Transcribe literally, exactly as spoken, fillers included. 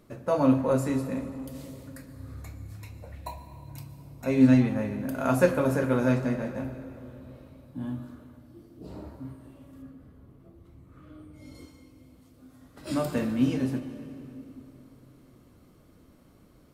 Toma el juego así. Este. Ahí viene, ahí viene, ahí viene. Acércala, acércala, ahí está, ahí está, ahí está. No te mires.